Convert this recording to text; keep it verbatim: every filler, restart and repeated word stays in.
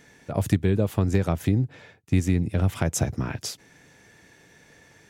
auf die Bilder von Serafin, die sie in ihrer Freizeit malt.